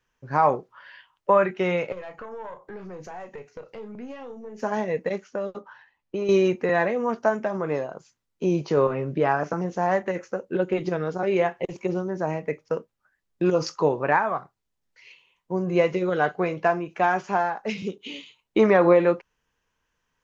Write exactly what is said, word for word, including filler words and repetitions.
How. Porque era como los mensajes de texto. Envía un mensaje de texto y te daremos tantas monedas. Y yo enviaba esos mensajes de texto. Lo que yo no sabía es que esos mensajes de texto los cobraba. Un día llegó la cuenta a mi casa y mi abuelo,